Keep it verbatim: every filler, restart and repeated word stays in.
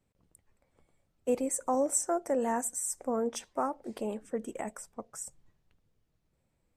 It is also the last SpongeBob game for the Xbox.